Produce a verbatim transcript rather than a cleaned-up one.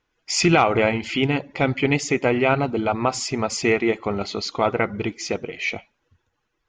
Si laurea infine campionessa italiana della massima serie con la sua squadra Brixia Brescia.